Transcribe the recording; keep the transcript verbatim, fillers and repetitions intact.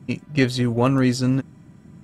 It gives you one reason